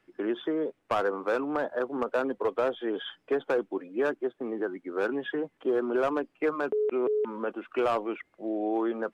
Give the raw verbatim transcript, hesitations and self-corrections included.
κρίση, παρεμβαίνουμε, έχουμε κάνει προτάσεις και στα Υπουργεία και στην ίδια την κυβέρνηση και μιλάμε και με, με τους κλάδους που είναι